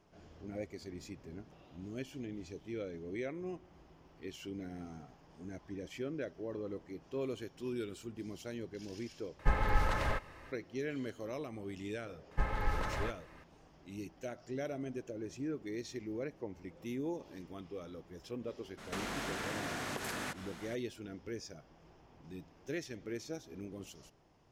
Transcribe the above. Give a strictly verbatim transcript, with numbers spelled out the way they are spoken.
una vez que se licite, ¿no? No es una iniciativa del gobierno, es una, una aspiración de acuerdo a lo que todos los estudios en los últimos años que hemos visto requieren mejorar la movilidad de la ciudad. Y está claramente establecido que ese lugar es conflictivo en cuanto a lo que son datos estadísticos. Lo que hay es una empresa de tres empresas en un consorcio.